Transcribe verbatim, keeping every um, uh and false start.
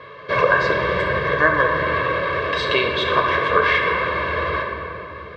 Classic. Remember, this game is controversial.